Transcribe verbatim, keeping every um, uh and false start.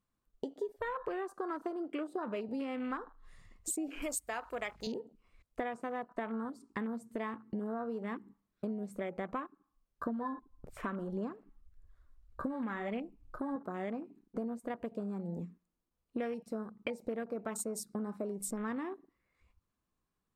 Y quizá puedas conocer incluso a Baby Emma, si está por aquí, tras adaptarnos a nuestra nueva vida en nuestra etapa como familia, como madre, como padre de nuestra pequeña niña. Lo dicho, espero que pases una feliz semana